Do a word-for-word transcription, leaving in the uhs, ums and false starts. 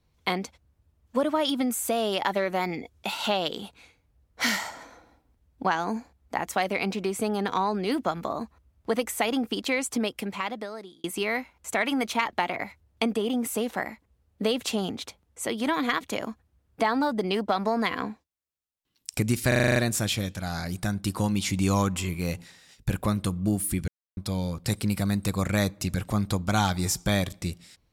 And what do I even say other than, hey? Well, that's why they're introducing an all-new Bumble, with exciting features to make compatibility easier, starting the chat better, and dating safer. They've changed, so you don't have to. Download the new Bumble now. Che differenza c'è tra i tanti comici di oggi che, per quanto buffi, per quanto tecnicamente corretti, per quanto bravi, esperti,